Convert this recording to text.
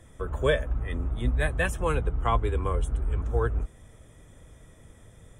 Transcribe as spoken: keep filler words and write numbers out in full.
or quit. And you, that, that's one of the probably the most important